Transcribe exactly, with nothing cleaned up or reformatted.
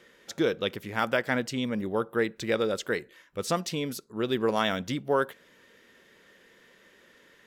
It's good. Like if you have that kind of team and you work great together, that's great. But some teams really rely on deep work.